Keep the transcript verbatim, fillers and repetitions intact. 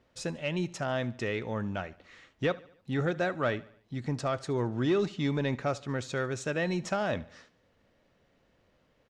any time, day or night. Yep, you heard that right. You can talk to a real human in customer service at any time.